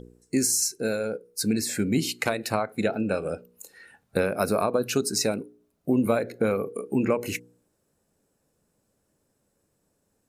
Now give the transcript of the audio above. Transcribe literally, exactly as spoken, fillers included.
ist äh, zumindest für mich kein Tag wie der andere. Äh, also Arbeitsschutz ist ja ein unweit, äh, unglaublich